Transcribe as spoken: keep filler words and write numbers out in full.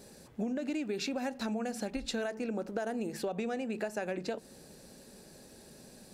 गुंडगिरी वेशीबाहेर थांबवण्यासाठी शहरातील मतदारांनी स्वाभिमानी विकास आघाडीच्या